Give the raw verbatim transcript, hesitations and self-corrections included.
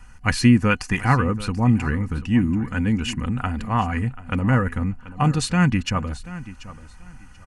I see that the Arabs are wondering that you, an Englishman, and I, an American, understand each other.